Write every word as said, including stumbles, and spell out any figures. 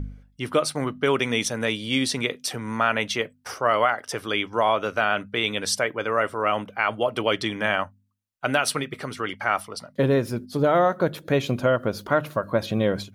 you've got someone with building these and they're using it to manage it proactively rather than being in a state where they're overwhelmed. And what do I do now? And that's when it becomes really powerful, isn't it? It is. So our occupational therapists, part of our questionnaires,